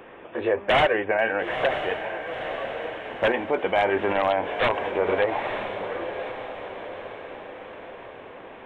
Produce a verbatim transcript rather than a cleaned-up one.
Because you had batteries and I didn't expect it. I didn't put the batteries in there when I installed it the other day.